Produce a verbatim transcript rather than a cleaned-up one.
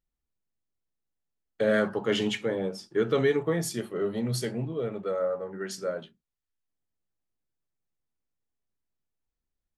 É, pouca gente conhece. Eu também não conhecia, foi- eu vim no segundo ano da, da universidade.